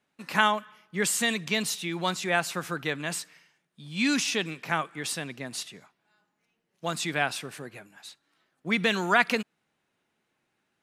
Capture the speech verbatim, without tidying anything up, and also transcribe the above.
count your sin against you once you ask for forgiveness. You shouldn't count your sin against you once you've asked for forgiveness. We've been reconciled.